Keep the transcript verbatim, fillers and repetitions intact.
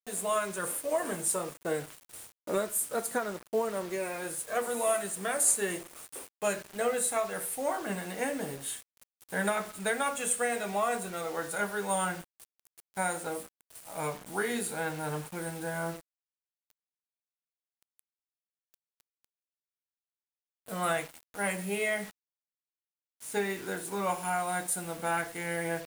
these lines are forming something. And that's that's kind of the point I'm getting at, is every line is messy, but notice how they're forming an image. They're not they're not just random lines, in other words. Every line has a, a reason that I'm putting down. And like right here, see there's little highlights in the back area.